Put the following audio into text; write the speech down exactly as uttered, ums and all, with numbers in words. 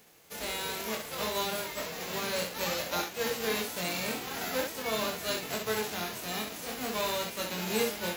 And what a lot of what the actors are saying, first of all, it's like a British accent. Second of all, it's like a musical